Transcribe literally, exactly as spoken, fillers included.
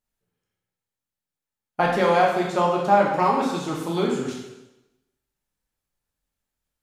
I tell athletes all the time, promises are for losers.